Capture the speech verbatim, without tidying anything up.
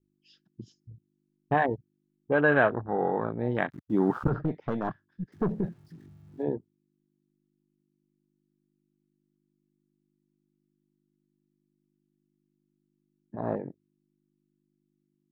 ใช่ ก็เลยแบบ โอ้โฮ ไม่อยากอยู่ ใครหนัก อืม ใช่